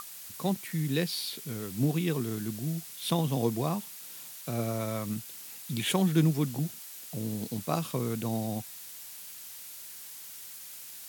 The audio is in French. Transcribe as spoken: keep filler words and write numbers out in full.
quand tu laisses euh, mourir le, le goût sans en reboire, euh, il change de nouveau de goût. On, on part euh, dans